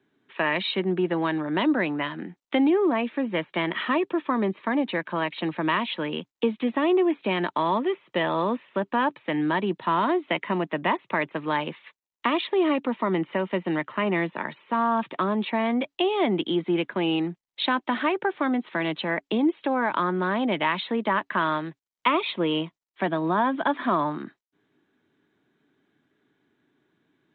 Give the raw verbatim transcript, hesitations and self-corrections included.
Fuss shouldn't be the one remembering them. The new life-resistant, high-performance furniture collection from Ashley is designed to withstand all the spills, slip-ups, and muddy paws that come with the best parts of life. Ashley high-performance sofas and recliners are soft, on-trend, and easy to clean. Shop the high-performance furniture in-store or online at ashley dot com. Ashley, for the love of home.